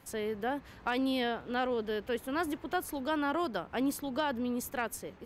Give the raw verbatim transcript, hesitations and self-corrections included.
Да, а не народы. То есть у нас депутат слуга народа, а не слуга администрации.